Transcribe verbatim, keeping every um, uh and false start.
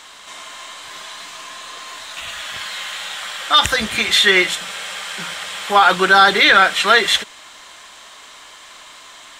I think it's, it's quite a good idea actually. It's